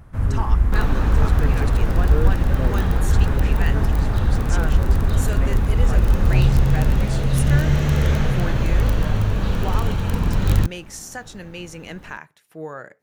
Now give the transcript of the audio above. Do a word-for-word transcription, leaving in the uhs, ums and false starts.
talk. Outlook talk, pretty much being one, one, one speaking event. Um, so that it is a great revenue booster for you while you continue to make such an amazing impact for